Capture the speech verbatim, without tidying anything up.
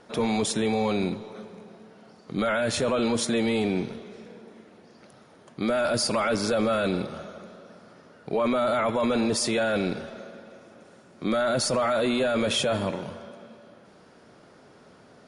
أنتم مسلمون. معاشر المسلمين، ما أسرع الزمان وما أعظم النسيان، ما أسرع أيام الشهر